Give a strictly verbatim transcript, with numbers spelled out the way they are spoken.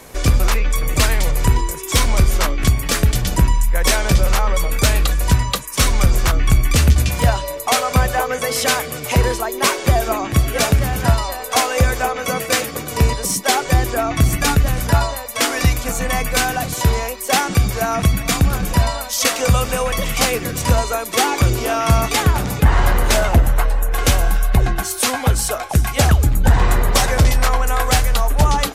Shot haters like knock that off. Yeah, all of your diamonds are fake. You need to stop that dog. Stop that dog. You really kissing that girl like she ain't time to go. She kill a meal with the haters, cause I'm blocking y'all. Yeah, yeah, it's too much sauce. Yeah, I can be known when I'm racking off white.